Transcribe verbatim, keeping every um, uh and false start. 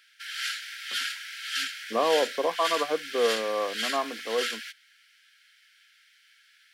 لا هو بصراحة أنا بحب إن أنا أعمل توازن